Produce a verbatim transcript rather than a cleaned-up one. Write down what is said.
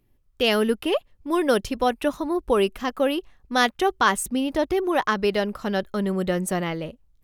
তেওঁলোকে মোৰ নথিপত্ৰসমূহ পৰীক্ষা কৰি মাত্ৰ পাঁচ মিনিটতে মোৰ আৱেদনখনত অনুমোদন জনালে!